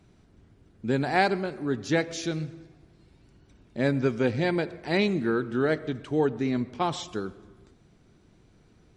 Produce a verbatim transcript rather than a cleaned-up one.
then adamant rejection and the vehement anger directed toward the impostor